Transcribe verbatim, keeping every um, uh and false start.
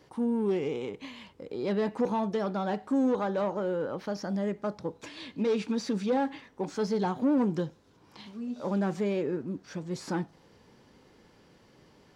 coup, et il y avait un courant d'air dans la cour, alors, euh, enfin, ça n'allait pas trop. Mais je me souviens qu'on faisait la ronde. Oui. On avait, euh, j'avais cinq